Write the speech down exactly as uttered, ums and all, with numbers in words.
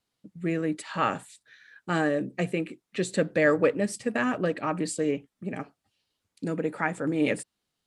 really tough. Uh, I think just to bear witness to that, like obviously, you know, nobody cry for me. If